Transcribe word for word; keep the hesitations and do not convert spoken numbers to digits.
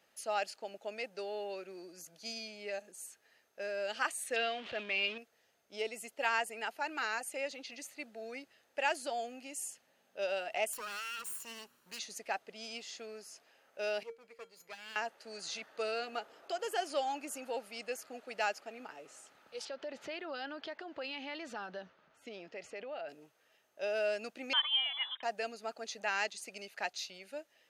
acessórios como comedouros, guias, uh, ração também, e eles trazem na farmácia e a gente distribui para as O N Gs, uh, S O S, Bichos e Caprichos, uh, República dos Gatos, Gipama, todas as O N Gs envolvidas com cuidados com animais. Este é o terceiro ano que a campanha é realizada. Sim, o terceiro ano. Uh, no primeiro ano, arrecadamos uma quantidade significativa